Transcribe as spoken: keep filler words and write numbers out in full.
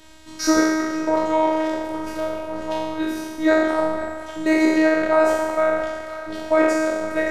Schön, ist ihr, lege dir das heute